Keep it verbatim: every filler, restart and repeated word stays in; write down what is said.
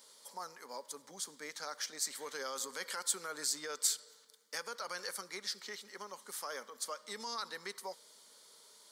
Braucht man überhaupt so einen Buß- und Betag? Schließlich wurde er ja so wegrationalisiert. Er wird aber in evangelischen Kirchen immer noch gefeiert, und zwar immer an dem Mittwoch.